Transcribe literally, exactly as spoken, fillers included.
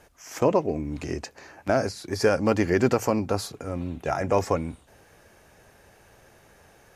Förderungen geht. Na, es ist ja immer die Rede davon, dass ähm, der Einbau von